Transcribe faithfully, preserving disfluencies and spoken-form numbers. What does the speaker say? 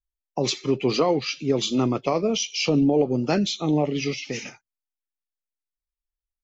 Els protozous i els nematodes són molt abundants en la rizosfera.